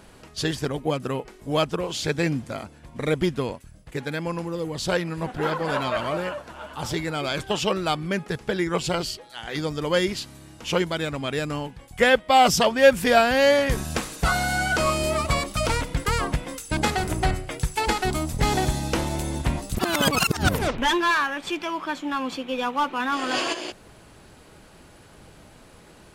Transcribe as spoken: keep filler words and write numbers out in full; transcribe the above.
seis cero cuatro, cuatro siete cero. Repito, que tenemos número de WhatsApp y no nos privamos de nada, ¿vale? Así que nada, estos son Las Mentes Peligrosas, ahí donde lo veis. Soy Mariano Mariano. ¿Qué pasa, audiencia, eh? Venga, a ver si te buscas una musiquilla guapa, ¿no?